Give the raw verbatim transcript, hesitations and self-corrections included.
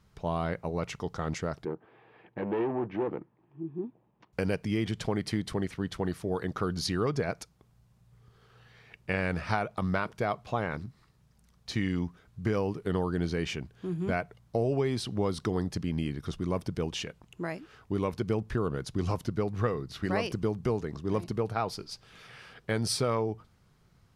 supply electrical contractor, and they were driven. Mm-hmm. And at the age of twenty-two, twenty-three, twenty-four, incurred zero debt and had a mapped out plan to build an organization mm-hmm. that always was going to be needed, because we love to build shit. Right. We love to build pyramids. We love to build roads. We right. love to build buildings. We right. love to build houses. And so